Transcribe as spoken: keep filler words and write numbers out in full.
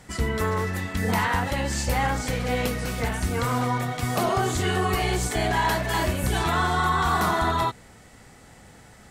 La recherche et l'éducation, au jouet c'est la tradition.